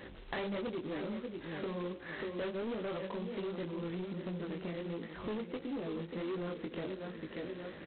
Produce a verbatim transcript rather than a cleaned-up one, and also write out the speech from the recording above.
I never did well, so there was only a lot of complaints and worries in terms of academics. Holistically, I was very well prepared.